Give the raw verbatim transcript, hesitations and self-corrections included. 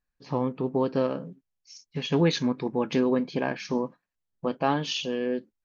从读博的，就是为什么读博这个问题来说，我当时